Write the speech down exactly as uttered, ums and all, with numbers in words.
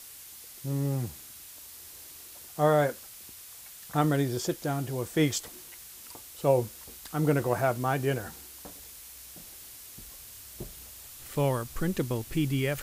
Mm. All right, I'm ready to sit down to a feast. So I'm going to go have my dinner. For printable P D F